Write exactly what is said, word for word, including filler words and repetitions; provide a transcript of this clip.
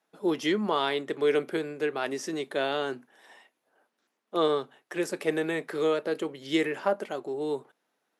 Would you mind 뭐 이런 표현들 많이 쓰니까 어 그래서 걔네는 그걸 갖다 좀 이해를 하더라고.